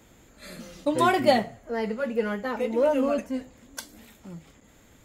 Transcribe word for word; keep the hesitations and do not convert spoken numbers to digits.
ഉമ്മ കൊടുക്ക. നന്നായിട്ട് പഠിക്കണം കേട്ടോ.